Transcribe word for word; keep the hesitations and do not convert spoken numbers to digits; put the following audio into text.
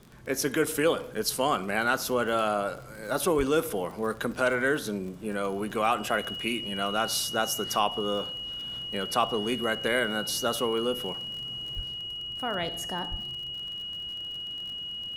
It's a good feeling. It's fun, man. That's what uh, that's what we live for. We're competitors, and you know we go out and try to compete. You know that's that's the top of the, you know, top of the league right there, and that's that's what we live for. Far right, Scott.